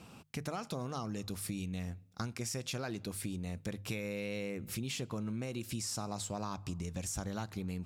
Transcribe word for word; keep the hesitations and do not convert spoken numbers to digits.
che tra l'altro non ha un lieto fine, anche se ce l'ha lieto fine, perché finisce con Mary fissa la sua lapide, versare lacrime in